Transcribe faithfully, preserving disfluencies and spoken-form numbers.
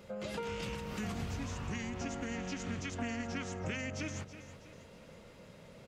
Peaches, peaches, peaches, peaches, peaches, peaches.